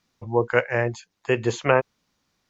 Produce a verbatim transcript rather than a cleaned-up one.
worker ants, they dismantle